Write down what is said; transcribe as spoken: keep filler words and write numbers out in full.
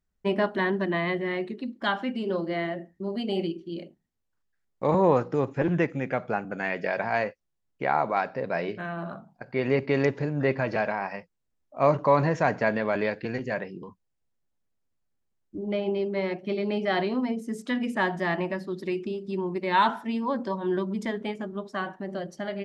देखने का प्लान बनाया जाए, क्योंकि काफी दिन हो गया है, मूवी नहीं देखी है। ओह, तो फिल्म देखने का प्लान बनाया जा रहा है। क्या बात है भाई। हाँ। अकेले अकेले फिल्म देखा जा रहा है। और कौन है साथ जाने वाले, अकेले जा रही हो? नहीं नहीं, मैं अकेले नहीं जा रही हूँ, मेरी सिस्टर के साथ जाने का सोच रही थी कि मूवी दे, आप फ्री हो तो हम लोग भी चलते हैं, सब लोग साथ में तो अच्छा लगेगा।